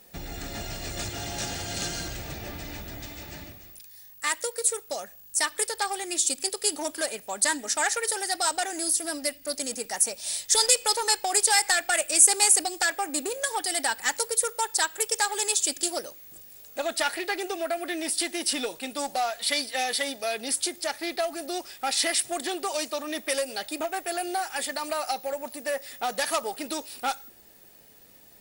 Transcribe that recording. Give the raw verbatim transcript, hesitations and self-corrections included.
এত কিছুর পর চাকরি তো তাহলে নিশ্চিত, কিন্তু কি ঘটলো এরপর জানবো। সরাসরি চলে যাব আবারও নিউজ রুমে আমাদের প্রতিনিধির কাছে। সন্দীপ, প্রথমে পরিচয়, তারপর এসএমএস এবং তারপর বিভিন্ন হোটেলে ডাক, এত কিছুর পর চাকরি কি তাহলে নিশ্চিত, কি হলো? দেখো, চাকরিটা কিন্তু মোটামুটি নিশ্চিতই ছিল, কিন্তু সেই সেই নিশ্চিত চাকরিটাও কিন্তু শেষ পর্যন্ত ওই তরুণী পেলেন না। কিভাবে পেলেন না সেটা আমরা পরবর্তীতে দেখাবো, কিন্তু